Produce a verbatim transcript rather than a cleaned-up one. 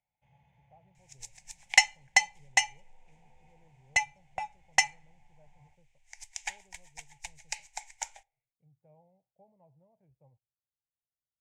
Se caso em poder, sem tempo de eleger, ele se elegeu contanto a economia não estivesse em recessão. Todas as vezes sem exceção. Então, como nós não acreditamos